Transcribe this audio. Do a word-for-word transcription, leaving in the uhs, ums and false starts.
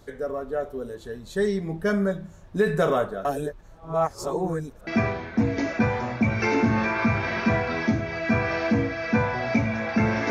الدراجات ولا شيء، شيء مكمل للدراجات. أهلا راح أقول